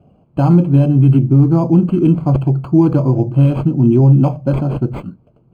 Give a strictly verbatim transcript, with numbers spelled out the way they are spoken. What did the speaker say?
Damit werden wir die Bürger und die Infrastruktur der Europäischen Union noch besser schützen.